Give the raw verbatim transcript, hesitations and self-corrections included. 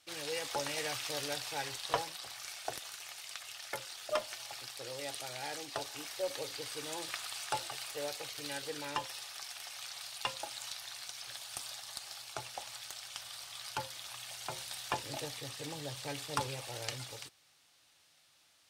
Y me voy a poner a hacer la salsa. Esto lo voy a apagar un poquito porque si no se va a cocinar de más. Mientras que hacemos la salsa lo voy a apagar un poquito.